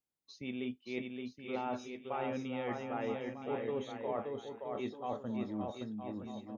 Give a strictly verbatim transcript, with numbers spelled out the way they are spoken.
silicate glass pioneered by Otto Scott is often used.